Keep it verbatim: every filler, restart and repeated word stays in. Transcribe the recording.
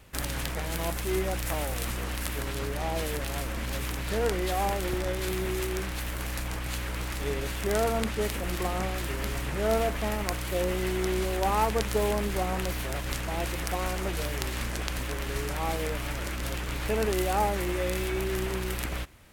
Cannot be a tall Terry Ollie. It's sure I'm sick and blind, and here I cannot stay. Oh, I would go and drown myself if I could find a way. Terry Ollie, Terry Ollie.